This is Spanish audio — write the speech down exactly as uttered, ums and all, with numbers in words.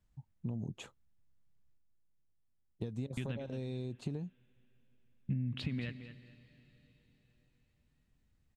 no mucho. ¿Y a ti Yo afuera también. de Chile? Mm, sí, mira,